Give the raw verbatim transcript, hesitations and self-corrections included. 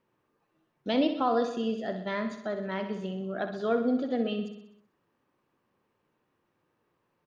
Many policies advanced by the magazine were absorbed into the mainstream